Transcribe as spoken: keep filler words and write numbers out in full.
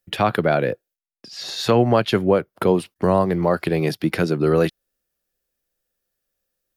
talk about it. So much of what goes wrong in marketing is because of the relationship.